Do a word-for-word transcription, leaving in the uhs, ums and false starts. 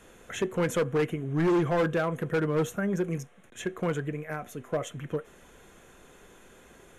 shitcoins start breaking really hard down compared to most things, it means shitcoins are getting absolutely crushed and people are